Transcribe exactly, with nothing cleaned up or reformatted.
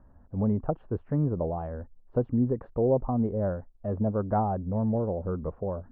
And when he touched the strings of the lyre, such music stole upon the air as never god nor mortal heard before.